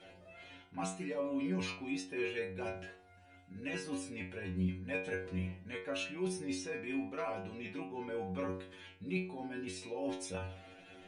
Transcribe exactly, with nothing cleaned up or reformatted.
Mastiljavu njušku isteže gad, ne zucni pred njim, ne trepni, ne kašljucni sebi u bradu, ni drugome u brk, nikome ni slovca.